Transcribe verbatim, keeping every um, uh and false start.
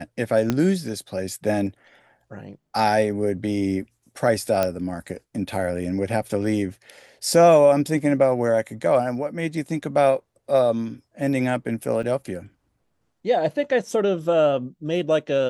if I lose this place, then right. I would be priced out of the market entirely and would have to leave. So I'm thinking about where I could go. And what made you think about um, ending up in Philadelphia? Yeah, I think I sort of uh, made like a